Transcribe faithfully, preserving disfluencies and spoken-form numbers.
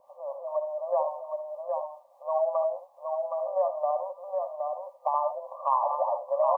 ตายเป็นข่าวใหญ่ไปแล้ว